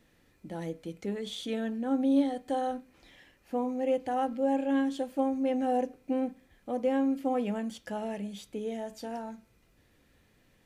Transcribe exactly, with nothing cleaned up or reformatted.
Daai die tusen och meta, fomrit abborras och fom i mörten, och dem får ju en skar i stetsa.